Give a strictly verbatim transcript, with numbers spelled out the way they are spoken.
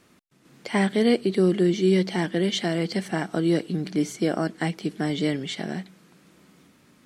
تغییر ایدئولوژی یا تغییر شرایط فعال یا انگلیسی آن اکتیو مژر میشود.